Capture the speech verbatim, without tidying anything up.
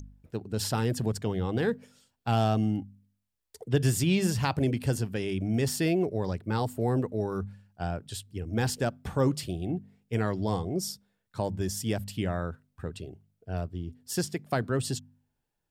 the, the science of what's going on there. Um, the disease is happening because of a missing or like malformed or uh, just you know messed up protein in our lungs called the C F T R protein, uh, the cystic fibrosis.